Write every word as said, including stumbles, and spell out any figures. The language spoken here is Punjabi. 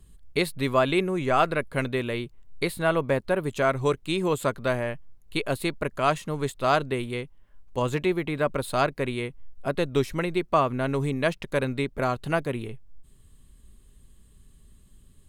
ਇਸ ਦੀਵਾਲੀ ਨੂੰ ਯਾਦ ਰੱਖਣ ਦੇ ਲਈ ਇਸ ਨਾਲੋਂ ਬਿਹਤਰ ਵਿਚਾਰ ਹੋਰ ਕੀ ਹੋ ਸਕਦਾ ਹੈ ਕਿ ਅਸੀਂ ਪ੍ਰਕਾਸ਼ ਨੂੰ ਵਿਸਤਾਰ ਦੇਈਏ, ਪੋਜ਼ਿਟੀਵਿਟੀ ਦਾ ਪ੍ਰਸਾਰ ਕਰੀਏ ਅਤੇ ਦੁਸ਼ਮਣੀ ਦੀ ਭਾਵਨਾ ਨੂੰ ਹੀ ਨਸ਼ਟ ਕਰਨ ਦੀ ਪ੍ਰਾਰਥਨਾ ਕਰੀਏ।